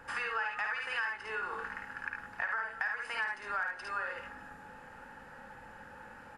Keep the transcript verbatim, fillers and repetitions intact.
feel like everything I do, every, everything I do, I do it